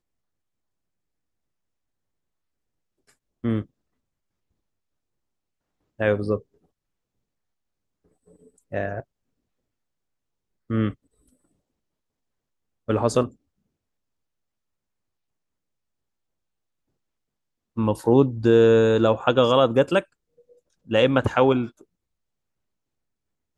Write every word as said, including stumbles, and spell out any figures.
امم. ايوه بالظبط. يا- امم. واللي حصل؟ المفروض آه، لو حاجه غلط جات لك، لا اما تحاول.